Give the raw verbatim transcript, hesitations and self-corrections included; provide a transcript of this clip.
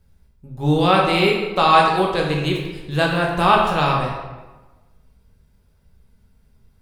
गोवा दे ताज hotel दी lift लगातार खराब ऐ।